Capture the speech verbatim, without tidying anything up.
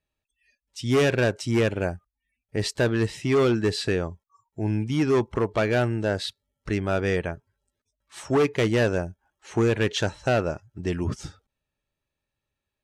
Tierra, tierra, estableció el deseo, hundido propagandas primavera. Fue callada, fue rechazada de luz.